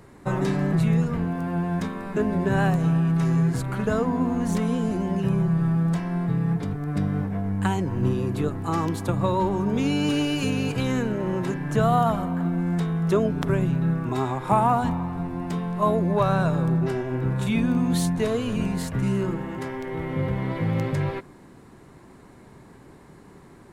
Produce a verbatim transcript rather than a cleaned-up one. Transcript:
The night is closing in. I need your arms to hold me in the dark. Don't break my heart. Oh, why won't you stay still?